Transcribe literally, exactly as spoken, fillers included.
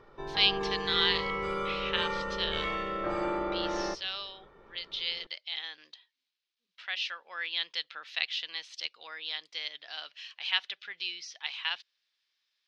thing to not have to be so rigid and pressure-oriented, perfectionistic-oriented of, I have to produce, I have